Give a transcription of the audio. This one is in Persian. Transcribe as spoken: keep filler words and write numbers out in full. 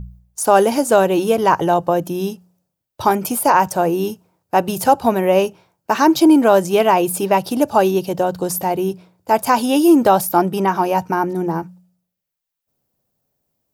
صالح زارعی لعل‌آبادی، پانتیس عطایی و بیتا پومری و همچنین راضیه رئیسی وکیل پای یک دادگستری در تهیه این داستان بی‌نهایت ممنونم.